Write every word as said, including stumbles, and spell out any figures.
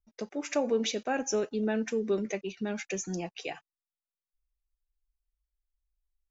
Dopuszczałbym się bardzo i męczyłbym takich mężczyzn jak ja.